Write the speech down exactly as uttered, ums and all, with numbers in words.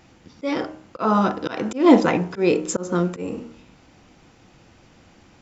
then uh like do you have like grades or something